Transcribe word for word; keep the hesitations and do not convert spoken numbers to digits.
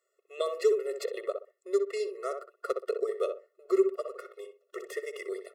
ꯃꯥꯡꯖꯧꯅꯅ ꯆꯠꯂꯤꯕ ꯅꯨꯄꯤ ꯉꯥꯛ ꯈꯛꯇ ꯑꯣꯏꯕ ꯒ꯭ꯔꯨꯞ ꯑꯃꯈꯛꯅꯤ ꯄ꯭ꯔꯤꯊꯤꯕꯤꯒꯤ ꯑꯣꯏꯅ꯫